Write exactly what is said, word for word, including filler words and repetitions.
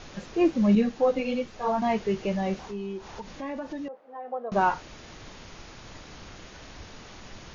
スペースも有効的に使わないといけないし、置きたい場所に置けないものが